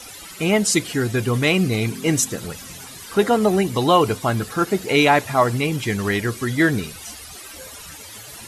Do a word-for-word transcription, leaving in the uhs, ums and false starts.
and secure the domain name instantly. Click on the link below to find the perfect A I-powered name generator for your needs.